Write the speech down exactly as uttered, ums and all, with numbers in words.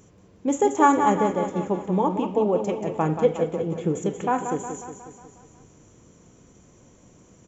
Mister Tan added that he hoped more people would take advantage of the inclusive classes.